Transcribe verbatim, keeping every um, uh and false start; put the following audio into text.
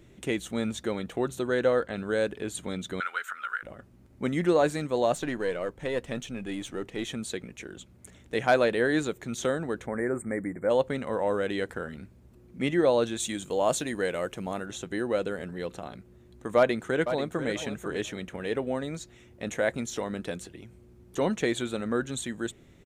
indicates winds going towards the radar, and red is winds going away from the radar. When utilizing velocity radar, pay attention to these rotation signatures. They highlight areas of concern where tornadoes may be developing or already occurring. Meteorologists use velocity radar to monitor severe weather in real time, providing critical providing information critical for issuing tornado warnings and tracking storm intensity. Storm chasers and emergency response